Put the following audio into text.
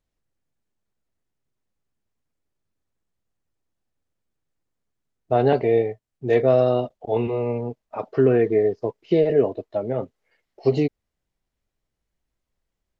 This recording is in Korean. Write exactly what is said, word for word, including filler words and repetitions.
만약에 내가 어느 악플러에게서 피해를 얻었다면 굳이